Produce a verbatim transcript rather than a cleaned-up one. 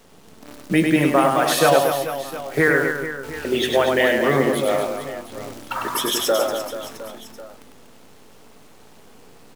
Me being by myself here in these one-man rooms, uh, it's just, uh,